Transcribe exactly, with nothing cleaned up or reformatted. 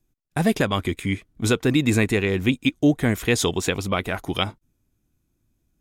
Avec la banque Q, vous obtenez des intérêts élevés et aucun frais sur vos services bancaires courants.